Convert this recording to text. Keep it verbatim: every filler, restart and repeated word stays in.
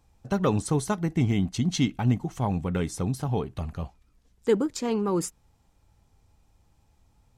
tác động sâu sắc đến tình hình chính trị, an ninh quốc phòng và đời sống xã hội toàn cầu. Từ bức tranh màu